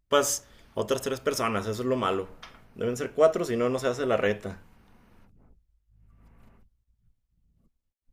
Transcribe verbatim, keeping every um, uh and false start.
Pues otras tres personas, eso es lo malo. Deben ser cuatro, si no, no se hace la reta.